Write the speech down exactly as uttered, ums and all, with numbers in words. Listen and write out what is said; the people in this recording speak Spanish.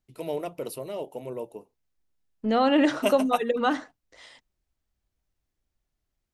¿Y como una persona o como loco? No, no, no, como lo más,